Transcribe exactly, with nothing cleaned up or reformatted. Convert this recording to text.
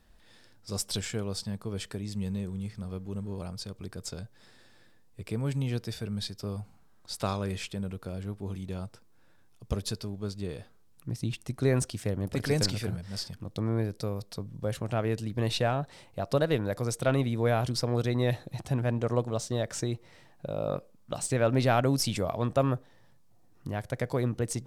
zastřešuje vlastně jako veškeré změny u nich na webu nebo v rámci aplikace. Jak je možné, že ty firmy si to stále ještě nedokážou pohlídat a proč se to vůbec děje? Myslíš ty klientské firmy? Ty klientské firmy, jasně. No to mi to, to budeš možná vědět líp než já. Já to nevím, jako ze strany vývojářů samozřejmě je ten vendor log vlastně jaksi uh, vlastně velmi žádoucí, že? A on tam nějak tak jako implicitně